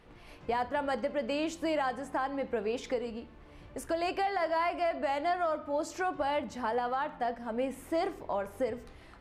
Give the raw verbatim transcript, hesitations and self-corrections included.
यात्रा मध्य प्रदेश से राजस्थान में प्रवेश करेगी। इसको लेकर लगाए गए बैनर और पोस्टरों पर झालावाड़ तक हमें सिर्फ और सिर्फ